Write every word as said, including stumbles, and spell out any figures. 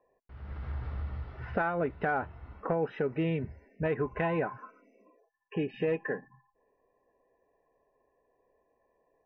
Salita Kol Shogim Mehukeach Ki Shaker.